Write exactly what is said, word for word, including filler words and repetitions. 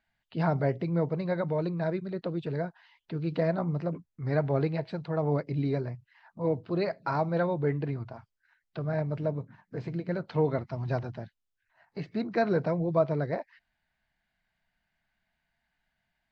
कि हाँ बैटिंग में ओपनिंग, अगर बॉलिंग ना भी मिले तो भी चलेगा, क्योंकि क्या है ना, मतलब मेरा बॉलिंग एक्शन थोड़ा वो इलीगल है, वो पूरे आप मेरा वो बेंड नहीं होता, तो मैं मतलब बेसिकली कह लो थ्रो करता हूँ ज्यादातर, स्पिन कर लेता हूँ वो बात अलग है।